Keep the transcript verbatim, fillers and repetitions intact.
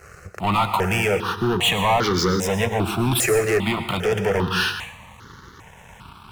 onako nije uopće važno za, za njegovu funkciju, ovdje je bio pred odborom.